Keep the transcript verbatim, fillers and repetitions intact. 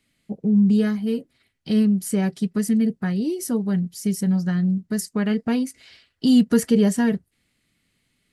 un viaje, em, sea aquí pues en el país o bueno, si se nos dan pues fuera del país. Y pues quería saber